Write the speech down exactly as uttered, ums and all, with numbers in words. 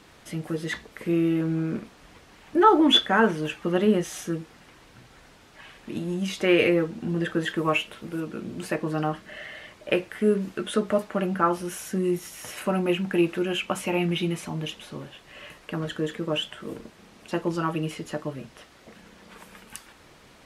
Assim, coisas que, em alguns casos, poderia-se... E isto é, é uma das coisas que eu gosto do, do, do século dezenove, é que a pessoa pode pôr em causa se, se foram mesmo criaturas ou se era a imaginação das pessoas. Que é uma das coisas que eu gosto do século dezenove e início do século vinte.